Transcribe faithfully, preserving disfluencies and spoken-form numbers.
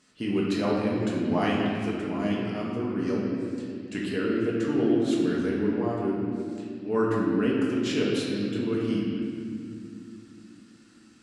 He would tell him to wind the twine on the reel, to carry the tools where they were wanted, or to rake the chips into a heap.